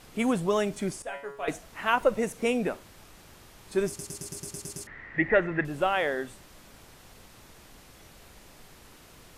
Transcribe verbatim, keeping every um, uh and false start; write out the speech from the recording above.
he was willing to sacrifice half of his kingdom to this because of the desires